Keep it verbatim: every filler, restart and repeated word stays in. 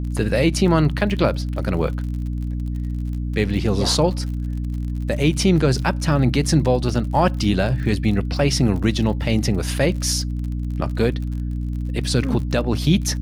So the A-team on country clubs, not going to work. Beverly Hills yeah. Assault. The A-team goes uptown and gets involved with an art dealer who has been replacing original painting with fakes. Not good. Episode called Double Heat.